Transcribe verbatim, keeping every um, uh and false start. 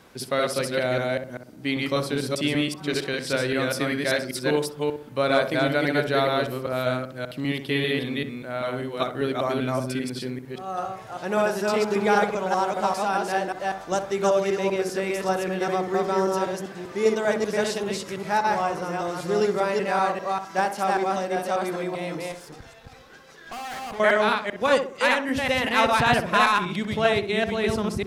as far as like uh, being closer to the team, just because uh, you don't see the guys at school. But I think we've done a good job of uh, communicating, and uh, we really bonded as a team this year. Uh, I know as a team we got to put a lot of pucks on net, let the goalie make mistakes, let him give up rebounds, and be in the right position to capitalize on those, really grind it out. That's how we play, that's how we win games. Or, uh, what I understand outside of hockey, you play in some